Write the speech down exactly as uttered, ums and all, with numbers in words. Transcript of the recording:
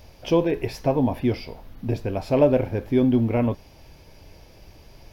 Marchó de Estado mafioso, desde la sala de recepción de un gran hotel.